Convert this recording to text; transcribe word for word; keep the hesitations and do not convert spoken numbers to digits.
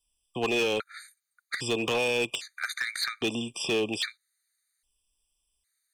tourner euh, Prison Break, Bélix, euh,